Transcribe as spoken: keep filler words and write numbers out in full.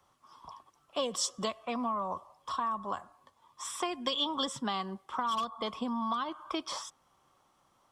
"It's the Emerald Tablet," said the Englishman, proud that he might teach